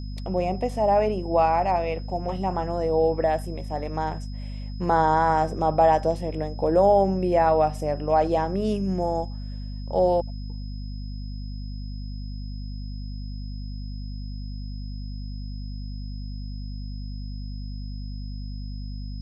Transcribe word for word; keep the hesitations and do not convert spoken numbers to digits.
voy a empezar a averiguar, a ver cómo es la mano de obra, si me sale más, más, más barato hacerlo en Colombia o hacerlo allá mismo. O